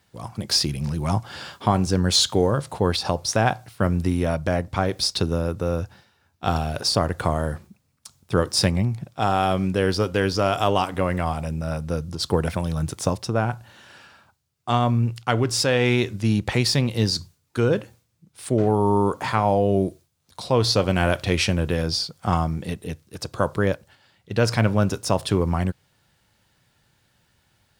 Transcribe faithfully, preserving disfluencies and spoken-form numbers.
well and exceedingly well. Hans Zimmer's score, of course, helps that, from the uh, bagpipes to the the uh, Sardaukar throat singing. Um, there's a, there's a, a lot going on, and the, the the score definitely lends itself to that. Um, I would say the pacing is good for how close of an adaptation it is. Um, it, it it's appropriate. It does kind of lend itself to a minor.